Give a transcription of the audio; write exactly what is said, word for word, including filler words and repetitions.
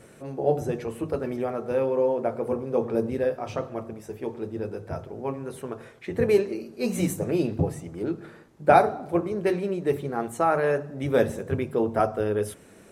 optzeci o sută de milioane de euro, dacă vorbim de o clădire, așa cum ar trebui să fie o clădire de teatru. Vorbim de sume și trebuie, există, nu e imposibil, dar vorbim de linii de finanțare diverse, trebuie căutate resurse.